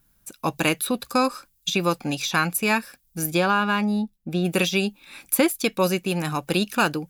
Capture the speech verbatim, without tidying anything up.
o predsudkoch, životných šanciach, vzdelávaní, výdrži, ceste pozitívneho príkladu